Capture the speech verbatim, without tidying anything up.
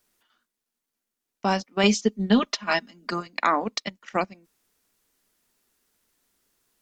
but wasted no time in going out and crossing